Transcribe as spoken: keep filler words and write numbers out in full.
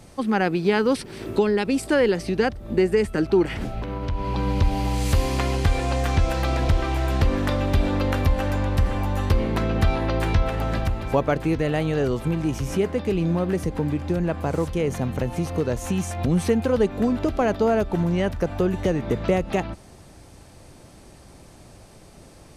Estamos maravillados con la vista de la ciudad desde esta altura. Fue a partir del año de dos mil diecisiete que el inmueble se convirtió en la parroquia de San Francisco de Asís, un centro de culto para toda la comunidad católica de Tepeaca.